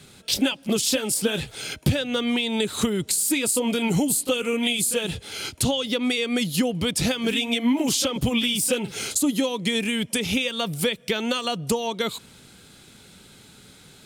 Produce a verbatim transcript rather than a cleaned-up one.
Knappt några känslor, penna min är sjuk, se som den hostar och nyser. Tar jag med mig jobbet hem, ringer morsan polisen. Så jag är ute hela veckan, alla dagar.